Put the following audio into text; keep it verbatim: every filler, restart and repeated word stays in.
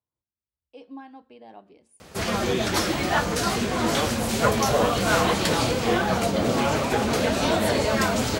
it might not be that obvious.